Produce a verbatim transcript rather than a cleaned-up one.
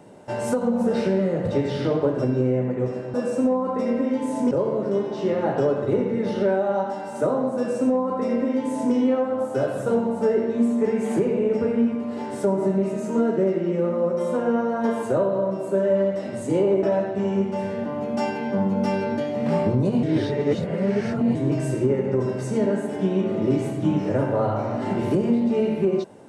Солнце шепчет шепот внемлю, смотрит и смеется, то журча, то дребезжа. Солнце смотрит и смеется, солнце искры серебрит, солнце вместе слагается, солнце серопит. Не жечь, не к свету, все ростки, листки, трава, верьте вечер.